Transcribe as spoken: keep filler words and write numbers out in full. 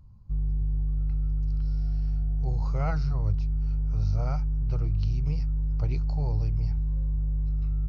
ухаживать за другими приколами.